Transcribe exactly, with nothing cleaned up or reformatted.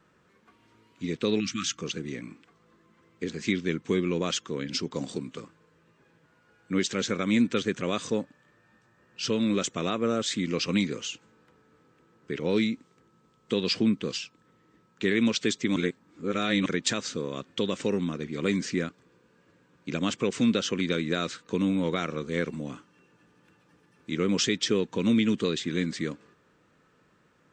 y de todos los vascos de bien, es decir, del pueblo vasco en su conjunto. Nuestras herramientas de trabajo son las palabras y los sonidos, pero hoy, todos juntos, queremos testimoniar en rechazo a toda forma de violencia y la más profunda solidaridad con un hogar de Ermua. Y lo hemos hecho con un minuto de silencio